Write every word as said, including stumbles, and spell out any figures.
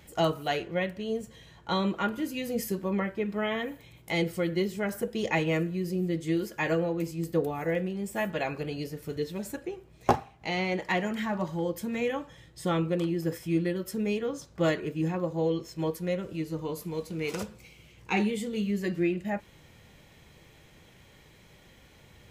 of light red beans. Um, I'm just using supermarket brand. And for this recipe, I am using the juice. I don't always use the water I mean inside, but I'm going to use it for this recipe. And I don't have a whole tomato, so I'm going to use a few little tomatoes. But if you have a whole small tomato, use a whole small tomato. I usually use a green pepper.